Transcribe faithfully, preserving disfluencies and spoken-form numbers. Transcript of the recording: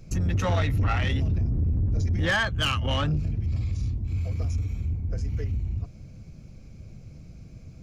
in the driveway. Yeah, that one. Or doesn't? Does it beep?